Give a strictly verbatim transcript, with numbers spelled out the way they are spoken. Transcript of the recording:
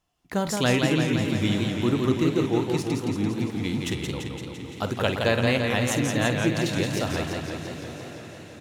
Car സ്ലൈഡുകളിൽ ഇരിക്കുകയും ഒരു പ്രത്യേക ഹോക്കി സ്റ്റിക്ക് ഉപയോഗിക്കുകയും ചെയ്യുന്നു. അത് കളിക്കാരനെ ഐസിൽ നാവിഗേറ്റ് ചെയ്യാൻ സഹായിക്കും.